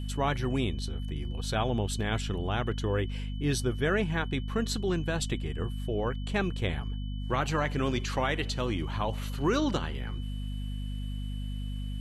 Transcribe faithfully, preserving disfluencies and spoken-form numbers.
Roger Wiens of the Los Alamos National Laboratory is the very happy principal investigator for ChemCam. Roger, I can only try to tell you how thrilled I am